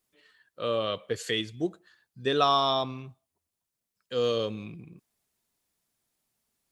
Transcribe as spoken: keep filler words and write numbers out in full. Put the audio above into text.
uh, pe Facebook, de la um,